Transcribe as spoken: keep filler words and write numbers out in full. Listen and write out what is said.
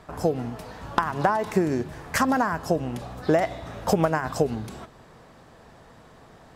คมอ่านได้คือคมนาคมและคมนาคม